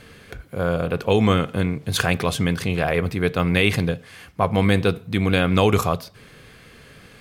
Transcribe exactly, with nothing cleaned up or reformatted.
uh, dat Ome een, een schijnklassement ging rijden, want die werd dan negende. Maar op het moment dat Dumoulin hem nodig had,